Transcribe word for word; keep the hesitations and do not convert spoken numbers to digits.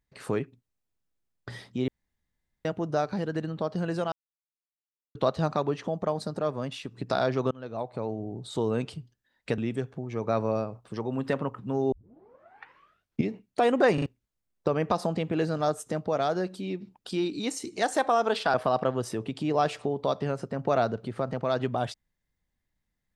que foi. E ele, no tempo da carreira dele no Tottenham, lesionado. O Tottenham acabou de comprar um centroavante, tipo, que tá jogando legal, que é o Solanke, que é do Liverpool, jogava, jogou muito tempo no, no... E tá indo bem. Também passou um tempo lesionado essa temporada, que, que esse, essa é a palavra-chave, falar pra você. O que que lascou o Tottenham essa temporada, porque foi uma temporada de baixo.